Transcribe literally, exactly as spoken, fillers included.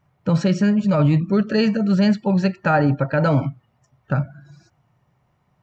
Então, seiscentos e vinte e nove dividido por três dá duzentos e poucos hectares aí para cada um, tá?